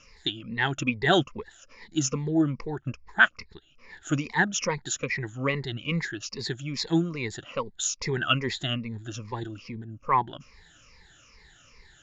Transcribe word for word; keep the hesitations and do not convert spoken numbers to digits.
theme now to be dealt with is the more important practically, for the abstract discussion of rent and interest is of use only as it helps to an understanding of this vital human problem.